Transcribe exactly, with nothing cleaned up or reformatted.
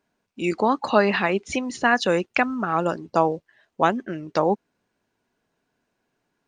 如果佢喺尖沙咀金馬倫道搵唔到